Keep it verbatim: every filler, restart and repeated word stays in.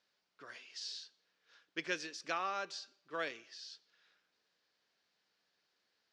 Grace. Because it's God's grace